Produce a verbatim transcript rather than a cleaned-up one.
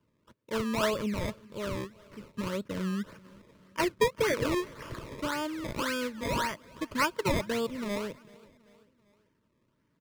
or know enough or just know things. I think there is some of that to talk about, though, you know,